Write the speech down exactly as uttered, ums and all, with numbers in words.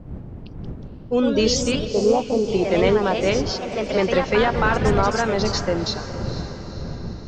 Un dístil tenia sentit en ell mateix mentre feia part d'una obra més extensa.